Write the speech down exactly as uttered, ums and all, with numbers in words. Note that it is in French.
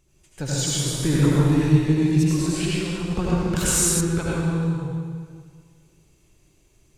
Ta source télécommandée et les dispositifs n'ont pas de personne permanente.